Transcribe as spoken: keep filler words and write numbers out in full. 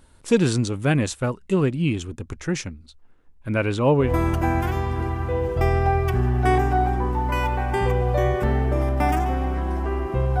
citizens of Venice felt ill at ease with the patricians, and that is always...